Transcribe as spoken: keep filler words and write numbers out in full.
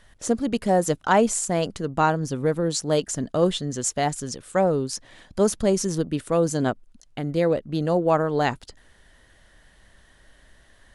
simply because if ice sank to the bottoms of rivers, lakes, and oceans as fast as it froze, those places would be frozen up, and there would be no water left.